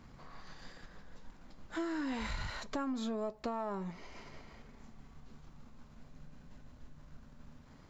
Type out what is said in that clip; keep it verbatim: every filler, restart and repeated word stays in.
Ай, там живота.